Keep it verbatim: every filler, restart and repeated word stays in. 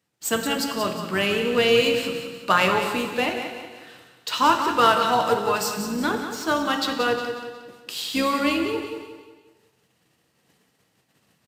sometimes called brainwave biofeedback, talked about how it was not so much about curing